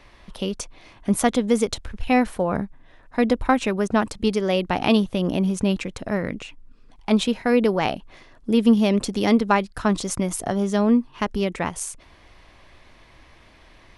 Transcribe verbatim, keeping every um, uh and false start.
Kate, and such a visit to prepare for, her departure was not to be delayed by anything in his nature to urge, and she hurried away, leaving him to the undivided consciousness of his own happy address,